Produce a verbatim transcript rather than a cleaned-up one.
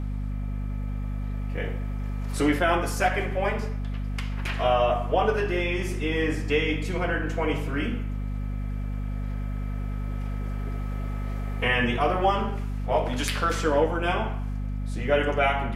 Okay, so we found the second point. Uh, one of the days is day two hundred twenty-three. And the other one, well, you just cursor over now. So you got to go back and